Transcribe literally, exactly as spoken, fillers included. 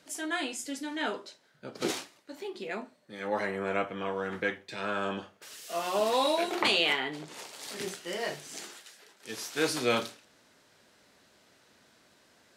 It's so nice. There's no note. Oh, but, but thank you. Yeah, we're hanging that up in my room big time. Oh, man. What is this? It's, this is a